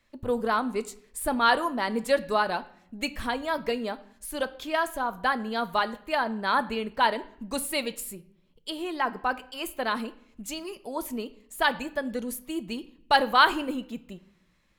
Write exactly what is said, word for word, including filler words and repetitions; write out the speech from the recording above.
Programme ਵਿੱਚ ਸਮਾਰੋਹ manager ਦੁਆਰਾ ਦਿਖਾਈਆਂ ਗਈਆਂ ਸੁਰੱਖਿਆ ਸਾਵਧਾਨੀਆਂ ਵੱਲ ਧਿਆਨ ਨਾ ਦੇਣ ਕਾਰਨ ਗੁੱਸੇ ਵਿੱਚ ਸੀ। ਇਹ ਲਗਭਗ ਇਸ ਤਰ੍ਹਾਂ ਹੈ ਜਿਵੇਂ ਉਸ ਨੇ ਸਾਡੀ ਤੰਦਰੁਸਤੀ ਦੀ ਪਰਵਾਹ ਹੀ ਨਹੀਂ ਕੀਤੀ।